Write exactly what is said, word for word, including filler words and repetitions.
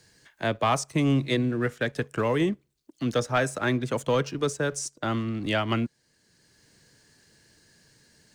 Äh, Basking in Reflected Glory. Und das heißt eigentlich auf Deutsch übersetzt, ähm, ja, man